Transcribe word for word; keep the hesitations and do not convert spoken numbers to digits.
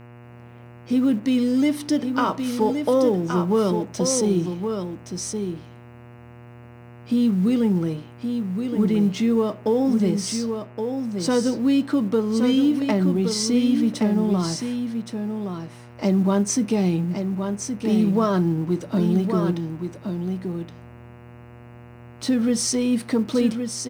He would be lifted would up be for lifted all the world to see. The world to see. He willingly, he willingly would endure all would this, endure all this, so that we could believe so we and could receive believe eternal and life. Receive eternal life. And once again, and once again, be one with only good. With only good. To receive complete. To receive